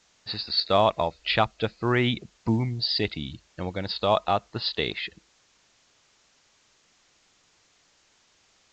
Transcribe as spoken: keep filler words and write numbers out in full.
This is the start of Chapter three, Boom City, and we're going to start at the station.